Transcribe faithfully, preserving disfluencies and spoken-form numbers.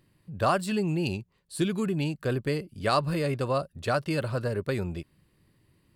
డార్జిలింగ్ని సిలిగుడిని కలిపే యాభై ఐదవ జాతీయ రహదారిపై ఉంది.